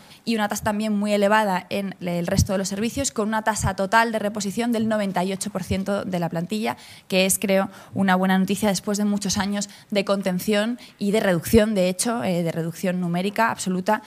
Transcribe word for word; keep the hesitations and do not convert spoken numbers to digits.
y una tasa también muy elevada en el resto de los servicios, con una tasa total de reposición del noventa y ocho por ciento de la plantilla, que es, creo, una buena noticia después de muchos años de contención y de reducción, de hecho, eh, de reducción numérica absoluta